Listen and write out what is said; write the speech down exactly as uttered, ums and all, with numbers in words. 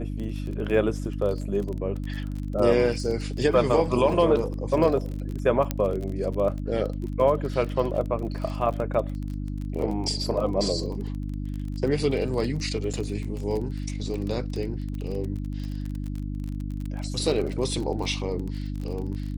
nicht, wie ich realistisch da jetzt lebe bald. Ja, ähm, safe. Ich habe also London, ist, London ist, ist ja machbar irgendwie, aber ja. New York ist halt schon einfach ein harter Cut um, ja, von allem anderen. So. Ich habe mich auf so eine N Y U-Stelle tatsächlich beworben, für so ein Lab-Ding. Ähm, ich, muss dann, ich muss dem auch mal schreiben. Ähm,